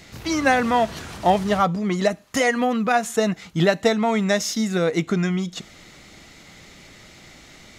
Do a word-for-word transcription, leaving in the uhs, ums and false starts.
finalement en venir à bout, mais il a tellement de base saine, il a tellement une assise économique